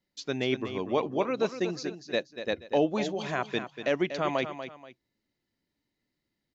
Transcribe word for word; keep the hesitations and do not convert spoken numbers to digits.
the neighborhood? What what are the things that that, that always will happen every time I